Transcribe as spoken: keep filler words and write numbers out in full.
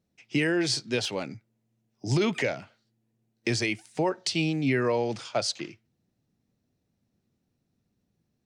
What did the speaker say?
Here's this one. Luca is a fourteen-year-old husky.